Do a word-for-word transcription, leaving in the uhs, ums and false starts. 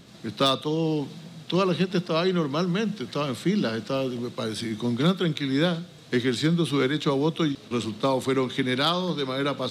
Estaba todo, toda la gente estaba ahí normalmente, estaba en filas, estaba, me parece, con gran tranquilidad, ejerciendo su derecho a voto, y los resultados fueron generados de manera pacífica.